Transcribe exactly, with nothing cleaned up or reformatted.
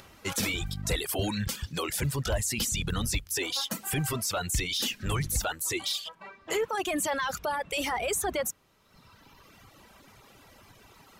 Feldweg, Telefon null fünfunddreißig siebenundsiebzig fünfundzwanzig null zwanzig. Übrigens, Herr Nachbar, D H S hat jetzt